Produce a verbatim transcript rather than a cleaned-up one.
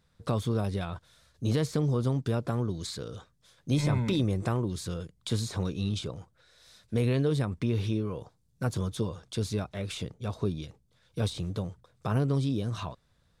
告诉大家，你在生活中不要当鲁蛇，你想避免当鲁蛇，就是成为英雄。嗯、每个人都想 be a hero， 那怎么做？就是要 action， 要会演，要行动，把那个东西演好。